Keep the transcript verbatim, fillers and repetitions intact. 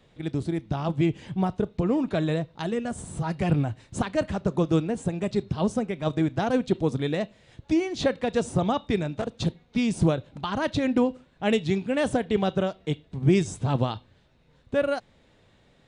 दुसरी दहावी मात्र पळून काढलेल्या आलेला सागरनं सागर खातं गोदवून संघाची धावसंख्या गावदेवी धारावीची पोहोचलेली आहे. तीन षटकाच्या समाप्तीनंतर छत्तीस वर बारा चेंडू आणि जिंकण्यासाठी मात्र एकवीस धावा. तर